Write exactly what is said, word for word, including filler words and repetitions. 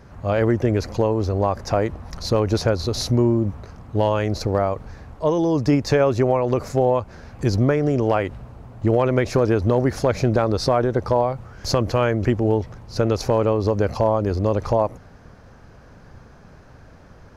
Uh, everything is closed and locked tight, so it just has a smooth lines throughout. Other little details you want to look for is mainly light. You want to make sure there's no reflection down the side of the car. Sometimes people will send us photos of their car and there's another car.